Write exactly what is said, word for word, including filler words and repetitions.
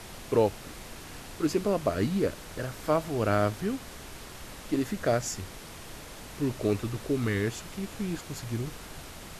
próprio. Por exemplo, a Bahia era favorável que ele ficasse, por conta do comércio que eles conseguiram